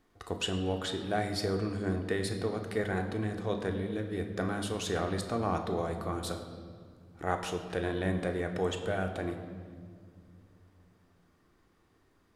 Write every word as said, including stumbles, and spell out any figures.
Katkoksen vuoksi lähiseudun hyönteiset ovat kerääntyneet hotellille viettämään sosiaalista laatuaikaansa. Rapsuttelen lentäviä pois päältäni.